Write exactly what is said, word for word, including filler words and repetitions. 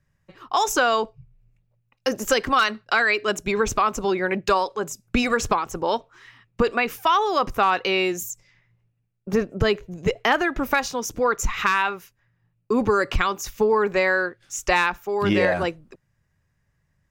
Also, it's like, come on, all right, let's be responsible. You're an adult. Let's be responsible. But my follow-up thought is, the like the other professional sports have Uber accounts for their staff, for yeah. their like